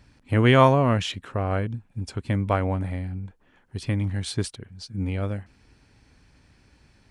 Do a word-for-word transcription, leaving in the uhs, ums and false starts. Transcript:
"Here we all are," she cried, and took him by one hand, retaining her sister's in the other.